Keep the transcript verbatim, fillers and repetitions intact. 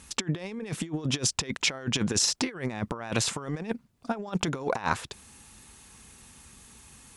Mister Damon, if you will just take charge of the steering apparatus for a minute, I want to go aft.